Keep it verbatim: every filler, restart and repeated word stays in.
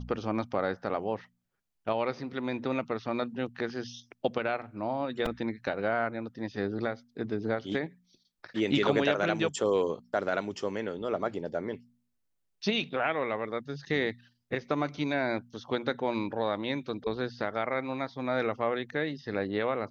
personas para esta labor. Ahora simplemente una persona lo único que hace es operar, ¿no? Ya no tiene que cargar, ya no tiene ese desgas- Y, desgaste. y Y entiendo que como ya tardará aprendió. mucho, tardará mucho menos, ¿no? La máquina también. Sí, claro, la verdad es que esta máquina pues cuenta con rodamiento, entonces agarran una zona de la fábrica y se la lleva a la